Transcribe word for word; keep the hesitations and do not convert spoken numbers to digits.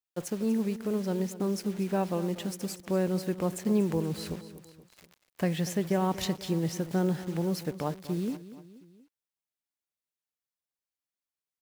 pracovního výkonu zaměstnanců bývá velmi často spojeno s vyplacením bonusu. Takže se dělá předtím, než se ten bonus vyplatí.